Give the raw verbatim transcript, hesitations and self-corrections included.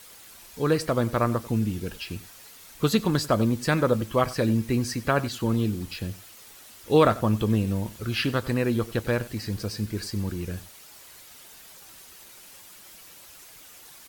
O lei stava imparando a conviverci, così come stava iniziando ad abituarsi all'intensità di suoni e luce. Ora, quantomeno, riusciva a tenere gli occhi aperti senza sentirsi morire.